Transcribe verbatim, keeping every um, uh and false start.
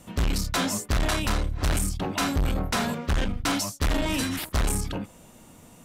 Please just stay.